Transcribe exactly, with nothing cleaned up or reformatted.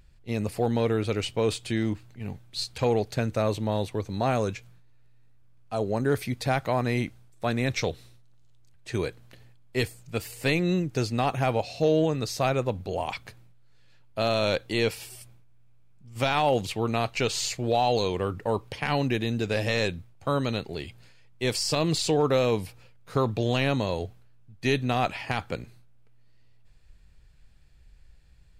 and the four motors that are supposed to, you know, total ten thousand miles worth of mileage, I wonder if you tack on a financial to it. If the thing does not have a hole in the side of the block, uh, if valves were not just swallowed or, or pounded into the head permanently, if some sort of kerblamo did not happen,